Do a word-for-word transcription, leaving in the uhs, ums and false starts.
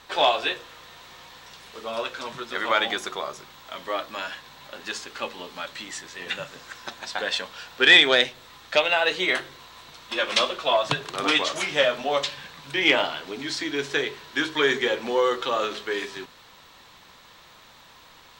closet with all the comforts. Everybody of gets a closet. I brought my uh, just a couple of my pieces here, nothing special. But anyway, coming out of here, you have another closet, another which closet. we have more. Dion, when you see this, say this place got more closet space.